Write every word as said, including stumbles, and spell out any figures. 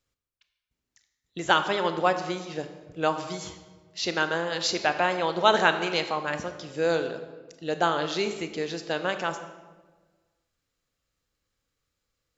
Les enfants, ils ont le droit de vivre leur vie chez maman, chez papa. Ils ont le droit de ramener l'information qu'ils veulent. Le danger, c'est que justement, quand